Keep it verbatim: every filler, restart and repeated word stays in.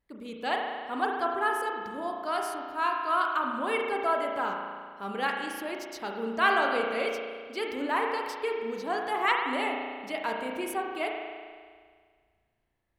भीतर हमर कपड़ा सब धो कऽ सुखा कऽ आ मोड़ि कऽ दऽ देताह। हमरा ई सोचि छगुन्ता लगैत अछि जे धुलाई कक्षकेँ बूझल तऽ हैत ने जे अतिथि सबकेँ